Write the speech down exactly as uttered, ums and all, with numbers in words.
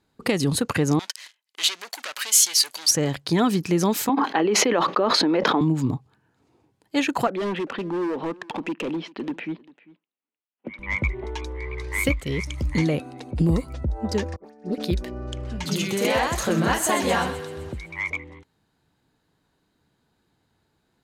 L'occasion se présente. J'ai beaucoup apprécié ce concert qui invite les enfants à laisser leur corps se mettre en mouvement. Et je crois bien que j'ai pris goût au rock tropicaliste depuis. C'était les mots de l'équipe du Théâtre Massalia.